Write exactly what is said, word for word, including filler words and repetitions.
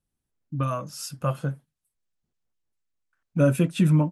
Bah, c'est parfait. Bah, effectivement.